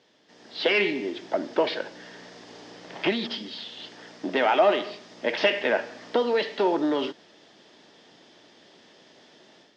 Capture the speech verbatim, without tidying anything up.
serie espantosa, crisis de valores, etcétera. Todo esto nos